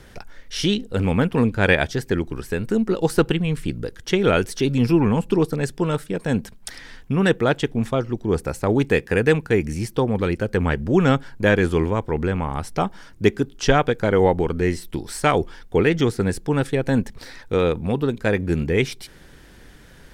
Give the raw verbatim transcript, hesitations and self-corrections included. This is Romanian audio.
Da. Și în momentul în care aceste lucruri se întâmplă, o să primim feedback. Ceilalți, cei din jurul nostru, o să ne spună, fii atent, nu ne place cum faci lucrul ăsta sau uite, credem că există o modalitate mai bună de a rezolva problema asta decât cea pe care o abordezi tu. Sau colegii o să ne spună, fii atent, modul în care gândești